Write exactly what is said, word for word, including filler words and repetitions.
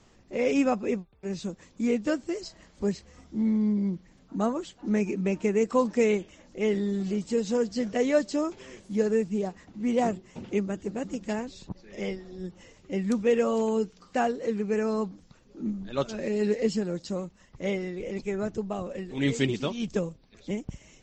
Eh, iba, iba por eso. Y entonces, pues, mmm, vamos, me, me quedé con que el dichoso ochenta y ocho, yo decía, mirad, en matemáticas, el, el número tal, el número... El ocho. El, es el ocho, el, el que va tumbado. El, un infinito. El infinito, ¿eh?